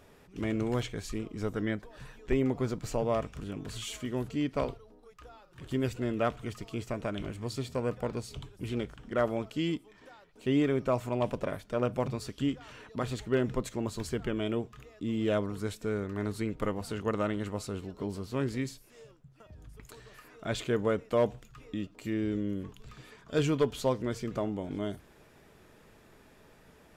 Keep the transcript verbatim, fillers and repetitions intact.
Menu, acho que é assim, exatamente. Tem uma coisa para salvar, por exemplo, vocês ficam aqui e tal. Aqui neste nem dá porque este aqui é instantâneo, mas vocês teleportam-se, imagina que gravam aqui, caíram e tal, foram lá para trás, teleportam-se aqui, basta escreverem ponto de exclamação C P menu e abre-vos este menuzinho para vocês guardarem as vossas localizações. Isso acho que é bué top e que hum, ajuda o pessoal que não é assim tão bom, não é?